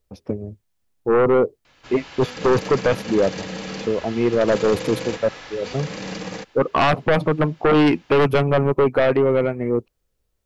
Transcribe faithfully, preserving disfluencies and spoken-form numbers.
रास्ते में। और एक उस दोस्त को टच दिया था, जो अमीर वाला दोस्त है उसको टच दिया था। और आसपास मतलब कोई, देखो जंगल में कोई गाड़ी वगैरह नहीं होती,